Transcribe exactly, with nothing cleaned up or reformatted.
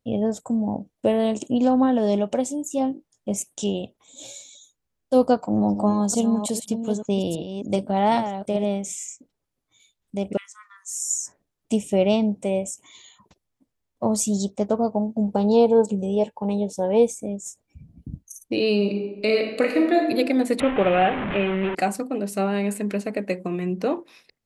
Y eso es como, pero el- y lo malo de lo presencial es que toca como conocer muchos tipos de, de caracteres, de personas diferentes, o si te toca con compañeros, lidiar con ellos a veces. Sí, eh, por ejemplo, ya que me has hecho acordar, en mi caso, cuando estaba en esta empresa que te comento,